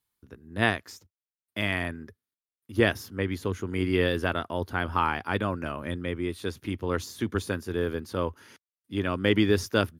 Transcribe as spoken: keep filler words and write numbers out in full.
the next. And yes, maybe social media is at an all-time high. I don't know. And maybe it's just people are super sensitive. And so, you know, maybe this stuff